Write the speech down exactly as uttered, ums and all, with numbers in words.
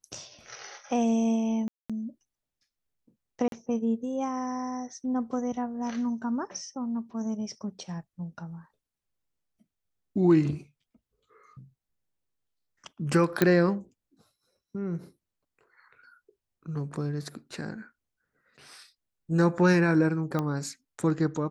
Eh, ¿preferirías no poder hablar nunca más o no poder escuchar nunca más? Uy, yo creo hmm, no poder escuchar, no poder hablar nunca más, porque puedo